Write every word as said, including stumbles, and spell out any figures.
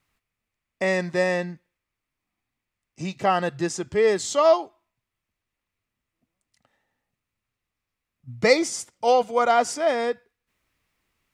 And then he kind of disappears. So, based off what I said,